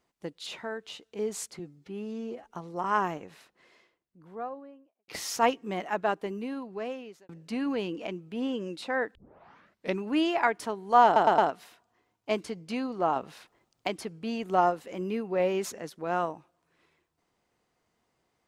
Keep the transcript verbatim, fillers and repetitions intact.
The church is to be alive, growing excitement about the new ways of doing and being church. And we are to love and to do love and to be love in new ways as well.